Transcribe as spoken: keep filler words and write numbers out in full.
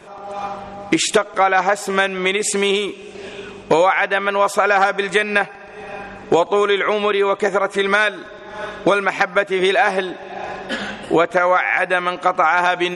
اشتق لها اسما من اسمه ووعد من وصلها بالجنة وطول العمر وكثرة المال والمحبة في الأهل، وتوعد من قطعها بالنار.